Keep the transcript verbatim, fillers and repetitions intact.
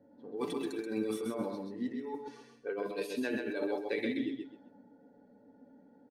son retour du côté Ring of Honor dans une vidéo, lors de la finale de la World Tag League.